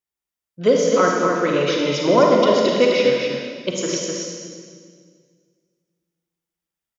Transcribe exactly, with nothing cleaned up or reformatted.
This artwork creation is more than just a picture. It's a